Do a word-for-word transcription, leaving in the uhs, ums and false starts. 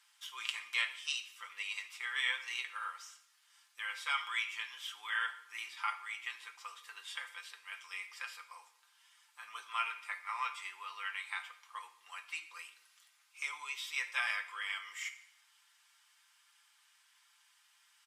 so we can get heat from the interior of the Earth. There are some regions where these hot regions are close to the surface and readily accessible. And with modern technology, we're learning how to probe more deeply. Here we see a diagram